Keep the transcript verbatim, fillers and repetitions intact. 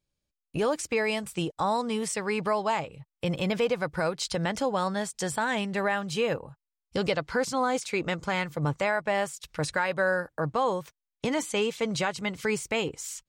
You'll experience the all-new Cerebral Way, an innovative approach to mental wellness designed around you. You'll get a personalized treatment plan from a therapist, prescriber, or both in a safe and judgment-free space.